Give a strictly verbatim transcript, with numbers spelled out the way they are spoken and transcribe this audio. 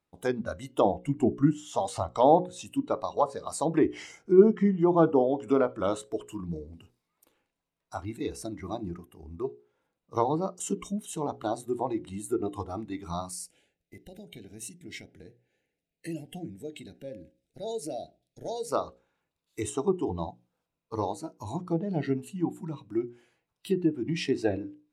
d'habitants, tout au plus cent cinquante si toute la paroisse est rassemblée, et qu'il y aura donc de la place pour tout le monde. Arrivée à San Giovanni Rotondo, Rosa se trouve sur la place devant l'église de Notre-Dame des Grâces, et pendant qu'elle récite le chapelet, elle entend une voix qui l'appelle « Rosa, Rosa !» Et se retournant, Rosa reconnaît la jeune fille au foulard bleu qui était venue chez elle